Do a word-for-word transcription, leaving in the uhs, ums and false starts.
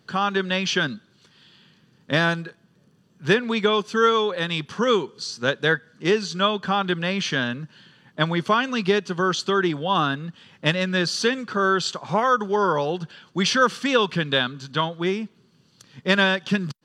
condemnation. And then we go through and he proves that there is no condemnation. And we finally get to verse thirty-one. And in this sin-cursed, hard world, we sure feel condemned, don't we? In a condemned